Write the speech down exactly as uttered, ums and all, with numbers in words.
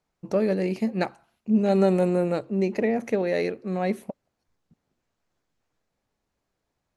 Todo yo le dije, no, no, no, no, no, no, ni creas que voy a ir, no hay forma.